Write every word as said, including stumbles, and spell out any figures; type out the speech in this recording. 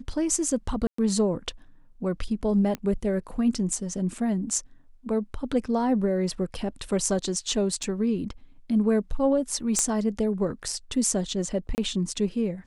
places of public resort, where people met with their acquaintances and friends, where public libraries were kept for such as chose to read, and where poets recited their works to such as had patience to hear.